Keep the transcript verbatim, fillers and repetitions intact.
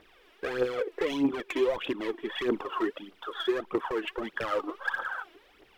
É, tem ainda que, obviamente, sempre foi dito, sempre foi explicado,